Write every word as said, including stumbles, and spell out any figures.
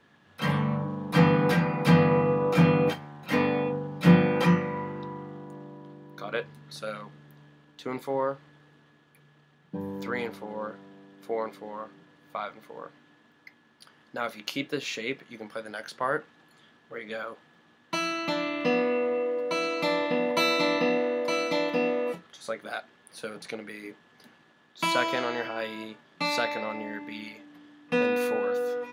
Got it? So two and four, three and four, four and four, five and four. Now if you keep this shape, you can play the next part where you go just like that. So it's going to be second on your high E, second on your B, and fourth.